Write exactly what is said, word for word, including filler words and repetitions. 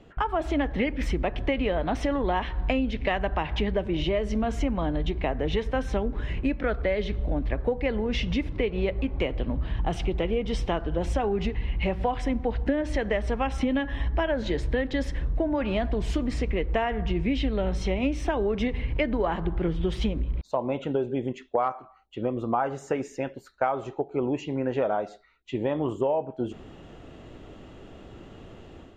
A vacina tríplice bacteriana celular é indicada a partir da vigésima semana de cada gestação e protege contra coqueluche, difteria e tétano. A Secretaria de Estado da Saúde reforça a importância dessa vacina para as gestantes, como orienta o subsecretário de Vigilância em Saúde, Eduardo Prosdocimi. Somente em dois mil e vinte e quatro tivemos mais de seiscentos casos de coqueluche em Minas Gerais. Tivemos óbitos